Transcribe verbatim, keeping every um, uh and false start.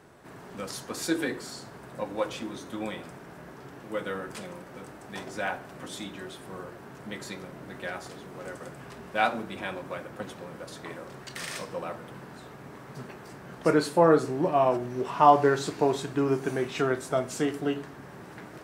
the specifics of what she was doing, whether, you know, the, the exact procedures for mixing the, the gases or whatever, that would be handled by the principal investigator of the laboratories. But as far as uh, how they're supposed to do that to make sure it's done safely,